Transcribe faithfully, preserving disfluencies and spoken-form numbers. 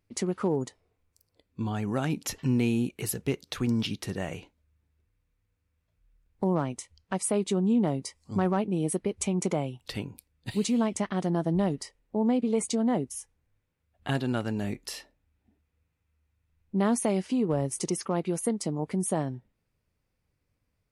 To record. My right knee is a bit twingy today. All right, I've saved your new note. Oh. My right knee is a bit ting today. Ting. Would you like to add another note, or maybe list your notes? Add another note. Now say a few words to describe your symptom or concern.